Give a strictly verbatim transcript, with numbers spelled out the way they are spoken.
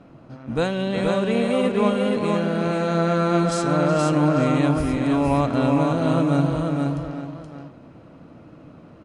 بل يريد الإنسان ليفجر أمامه